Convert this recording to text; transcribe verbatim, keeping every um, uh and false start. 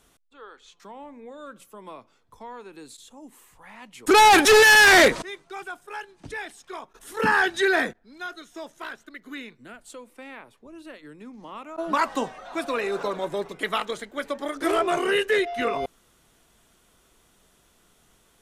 Those are strong words from a car that is so fragile. Fragile! Because of Francesco! Fragile! Not so fast, McQueen! Not so fast? What is that, your new motto? Matto! Questo è l'ultimo volta che vado su questo programma ridicolo!